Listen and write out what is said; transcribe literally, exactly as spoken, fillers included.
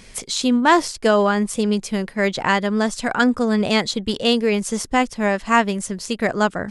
She must go on seeming to encourage Adam, lest her uncle and aunt should be angry and suspect her of having some secret lover.